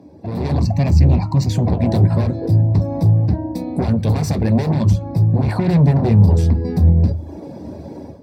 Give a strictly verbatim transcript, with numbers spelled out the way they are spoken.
Podríamos estar haciendo las cosas un poquito mejor. Cuanto más aprendemos, mejor entendemos.